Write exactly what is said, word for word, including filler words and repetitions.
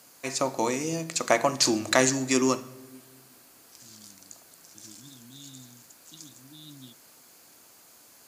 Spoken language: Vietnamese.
cho cái cho cái con trùm kaiju kia luôn.